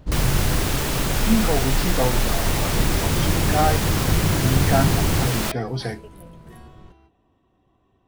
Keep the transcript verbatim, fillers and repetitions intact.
邊個會知道就係龍船街五間紅湯麵最好食？